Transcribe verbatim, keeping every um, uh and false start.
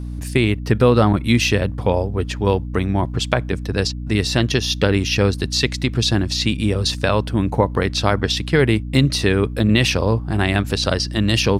feed, to build on what you shared, Paul, which will bring more perspective to this, the Accenture study shows that sixty percent of C E Os fail to incorporate cybersecurity into initial, and I emphasize initial,